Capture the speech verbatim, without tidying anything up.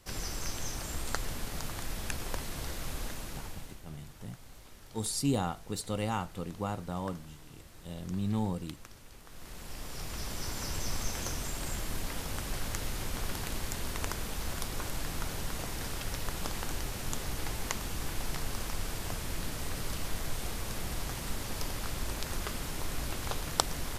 praticamente, ossia questo reato riguarda oggi eh, minori